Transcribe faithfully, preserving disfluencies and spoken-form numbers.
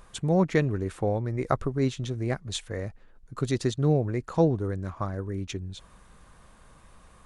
It's more generally formed in the upper regions of the atmosphere because it is normally colder in the higher regions.